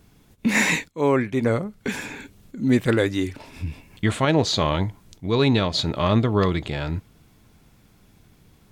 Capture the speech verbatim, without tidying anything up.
old, you know, mythology. Your final song, Willie Nelson, On the Road Again.